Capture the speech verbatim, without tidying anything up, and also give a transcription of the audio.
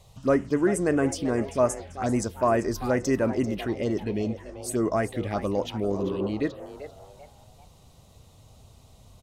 Like, the reason they're ninety-nine plus and these are five is because I did um, inventory edit them in so I could have a lot more than I needed.